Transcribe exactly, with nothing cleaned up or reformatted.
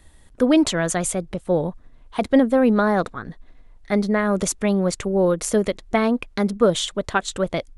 The winter, as I said before, had been a very mild one, and now the spring was toward so that bank and bush were touched with it.